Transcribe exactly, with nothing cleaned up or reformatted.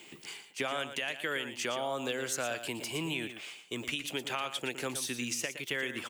John Decker and John, there's uh, continued impeachment talks when it comes to the Secretary of the